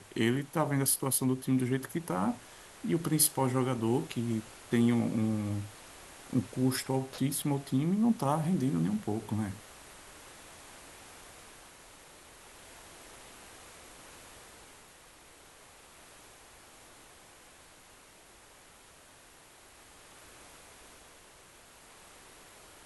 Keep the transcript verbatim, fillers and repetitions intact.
ele tá vendo a situação do time do jeito que tá, e o principal jogador, que tem um, um, um custo altíssimo ao time, não tá rendendo nem um pouco, né?